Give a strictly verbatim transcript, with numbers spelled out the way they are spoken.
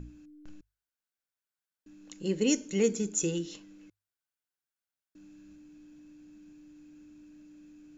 Иврит для детей.